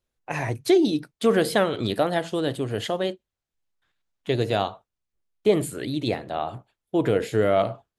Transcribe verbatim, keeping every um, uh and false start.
哎，这一就是像你刚才说的，就是稍微这个叫电子一点的，或者是